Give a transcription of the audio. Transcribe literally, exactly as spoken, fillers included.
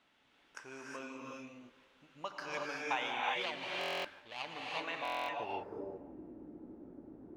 คือมึงเมื่อคืนมึงไปเที่ยวแล้วมึงก็ไม่บอก